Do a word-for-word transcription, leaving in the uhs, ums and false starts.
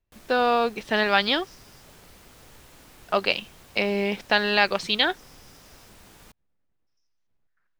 Que está en el baño. Ok. Eh, está en la cocina.